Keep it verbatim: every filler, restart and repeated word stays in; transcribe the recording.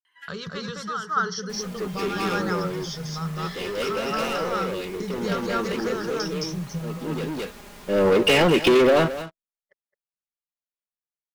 Ayıp ediyorsun arkadaşım dur bana yani arkadaşımdan. Quảng cáo này kia đó.